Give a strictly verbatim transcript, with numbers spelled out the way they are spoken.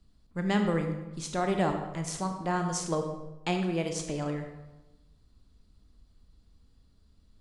Remembering, he started up and slunk down the slope, angry at his failure.